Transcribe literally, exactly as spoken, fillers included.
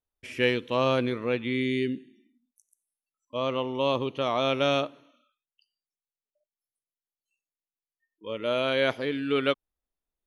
الشيطان الرجيم. قال الله تعالى: ولا يحل لكم